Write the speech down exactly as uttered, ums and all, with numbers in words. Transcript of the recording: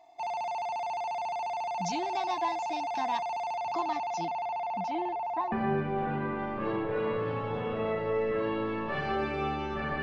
じゅうななばん線から小町じゅうさん